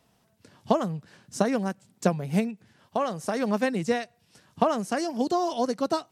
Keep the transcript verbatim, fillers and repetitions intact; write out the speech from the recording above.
可能使用阿就明兄，可能使用阿 Fanny 姐，可能使用好多我哋覺得